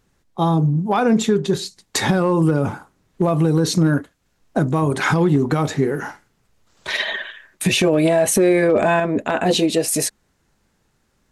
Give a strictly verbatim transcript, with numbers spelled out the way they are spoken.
Um, why don't you just tell the lovely listener about how you got here? For sure, yeah. So um, as you just described,